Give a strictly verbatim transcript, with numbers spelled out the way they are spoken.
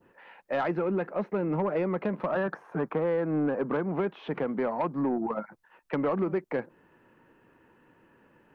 آه، عايز اقول لك اصلا ان هو ايام ما كان في اياكس كان ابراهيموفيتش كان بيقعد له كان بيقعد له دكه.